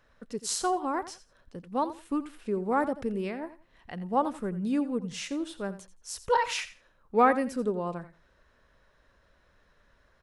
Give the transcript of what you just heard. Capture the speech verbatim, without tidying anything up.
It so hard that one foot flew right up in the air and one of her new wooden shoes went splash right into the water.